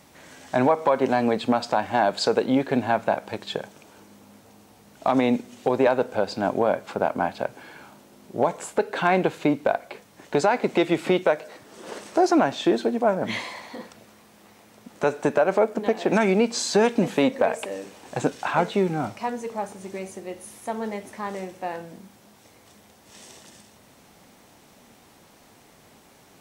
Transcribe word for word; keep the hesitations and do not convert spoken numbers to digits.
And what body language must I have so that you can have that picture? I mean, or the other person at work, for that matter. What's the kind of feedback? Because I could give you feedback, those are nice shoes, where'd you buy them? Does, did that evoke the no, picture? No, you need certain it's feedback. As a, how it do you know? It comes across as aggressive. It's someone that's kind of... Um,